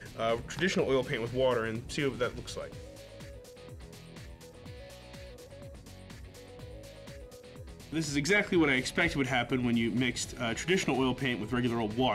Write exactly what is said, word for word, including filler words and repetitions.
uh, traditional oil paint with water and see what that looks like. This is exactly what I expected would happen when you mixed uh, traditional oil paint with regular old water.